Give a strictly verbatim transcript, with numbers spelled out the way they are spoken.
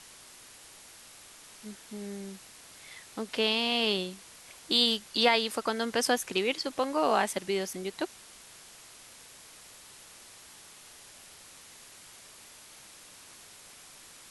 Ujú. Ok. ¿Y, y ahí fue cuando empezó a escribir, supongo, o a hacer videos en YouTube?